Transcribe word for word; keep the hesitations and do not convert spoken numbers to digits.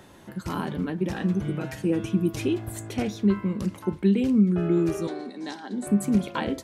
gerade mal wieder ein Buch über Kreativitätstechniken und Problemlösungen in der Hand. Es ist ein ziemlich alt,